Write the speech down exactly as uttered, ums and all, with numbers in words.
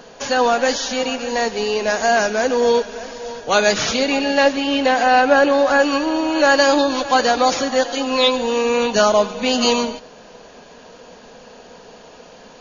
وبشر الذين آمنوا وبشر الذين آمنوا أن لهم قدم صدق عند ربهم